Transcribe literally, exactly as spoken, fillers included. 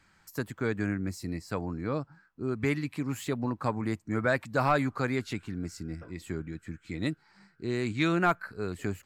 statükoya dönülmesini savunuyor. E, belli ki Rusya bunu kabul etmiyor. Belki daha yukarıya çekilmesini e, söylüyor Türkiye'nin. E, yığınak e, söz